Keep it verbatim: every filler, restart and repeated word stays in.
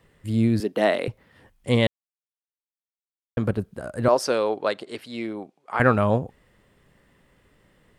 views a day. And, but it, it also, like, if you, I don't know,